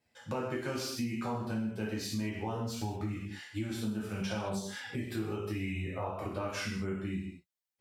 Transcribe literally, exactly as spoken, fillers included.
But because the content that is made once will be used on different channels, it, uh, the uh, production will be